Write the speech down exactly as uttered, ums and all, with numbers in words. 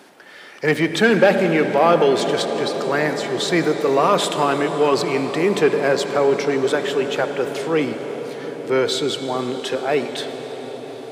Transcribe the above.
And if you turn back in your Bibles, just, just glance, you'll see that the last time it was indented as poetry was actually chapter three, verses one to eight.